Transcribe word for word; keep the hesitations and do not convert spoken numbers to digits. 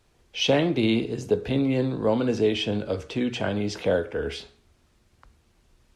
Shangdi is the pinyin romanization of two Chinese characters.